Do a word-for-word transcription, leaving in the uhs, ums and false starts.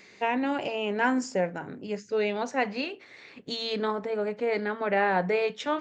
Gano en Ámsterdam y estuvimos allí y no, te digo que quedé enamorada. De hecho,